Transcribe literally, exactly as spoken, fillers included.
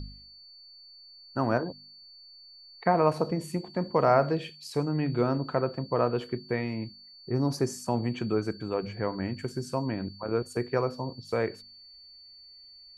Não, ela, cara, ela só tem cinco temporadas. Se eu não me engano, cada temporada acho que tem. Eu não sei se são vinte e dois episódios realmente ou se são menos, mas eu sei que elas são.